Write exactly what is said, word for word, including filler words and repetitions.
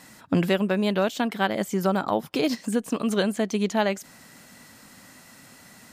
Und während bei mir in Deutschland gerade erst die Sonne aufgeht, sitzen unsere Inside Digital Experten